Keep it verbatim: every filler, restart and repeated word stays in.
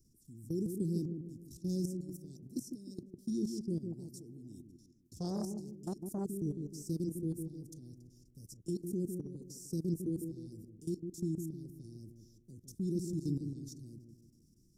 voted for him because we thought this guy, he is strong. That's what we need. Call eight four four, seven four five, talk. That's eight four four, seven four five, eight two five five. Or tweet us using the hashtag